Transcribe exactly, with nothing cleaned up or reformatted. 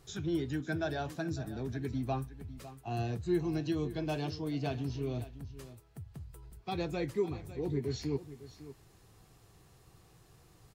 视频也就跟大家分享到这个地方，呃，最后呢就跟大家说一下，就是大家在购买火腿的时候。